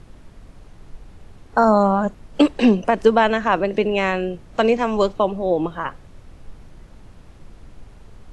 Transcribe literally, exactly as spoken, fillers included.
เอ่อปัจจุบันนะคะมันเป็นงานตอนนี้ทำ work from home อะค่ะ